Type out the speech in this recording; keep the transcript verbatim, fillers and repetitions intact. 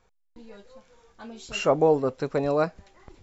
шаболда ты поняла